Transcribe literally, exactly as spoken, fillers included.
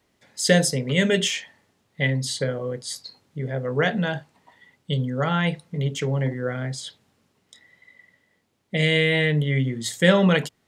sensing the image, and so it's you have a retina in your eye, in each one of your eyes, and you use film and a